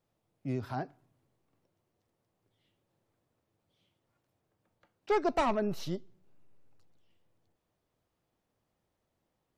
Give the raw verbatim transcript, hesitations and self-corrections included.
隐含。这个大问题